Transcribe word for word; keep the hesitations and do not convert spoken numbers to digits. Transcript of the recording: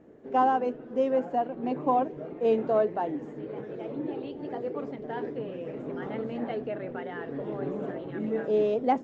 cada vez debe ser mejor en todo el país. La, la línea eléctrica, ¿qué porcentaje semanalmente hay que reparar? ¿Cómo es esa dinámica? Eh, las